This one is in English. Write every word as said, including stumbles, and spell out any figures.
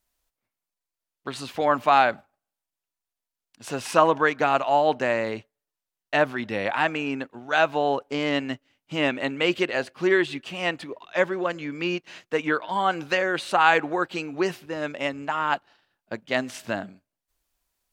Verses four and five. It says, celebrate God all day, every day. I mean, revel in Him and make it as clear as you can to everyone you meet that you're on their side, working with them and not against them.